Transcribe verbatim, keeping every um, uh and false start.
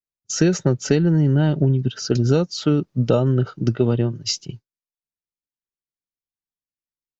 Процесс, нацеленный на универсализацию данных договоренностей.